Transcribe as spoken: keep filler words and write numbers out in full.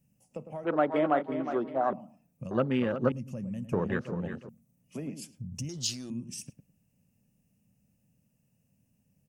The part of my game I can usually count. Well, let me uh, let me play mentor here for a minute. Please. Did you